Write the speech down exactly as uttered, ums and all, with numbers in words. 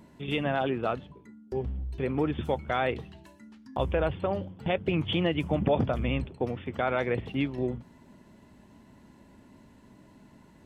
generalizados pelo corpo, tremores focais, alteração repentina de comportamento, como ficar agressivo ou